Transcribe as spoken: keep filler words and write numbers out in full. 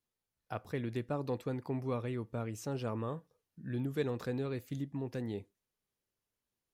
Après le départ d'Antoine Kombouaré au Paris Saint-Germain, le nouvel entraîneur est Philippe Montagnier.